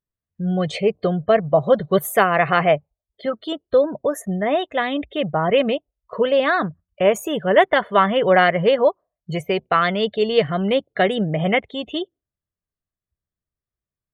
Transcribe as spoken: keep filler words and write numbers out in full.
मुझे तुम पर बहुत गुस्सा आ रहा है क्योंकि तुम उस नए क्लाइंट के बारे में खुलेआम ऐसी गलत अफवाहें उड़ा रहे हो जिसे पाने के लिए हमने कड़ी मेहनत की थी।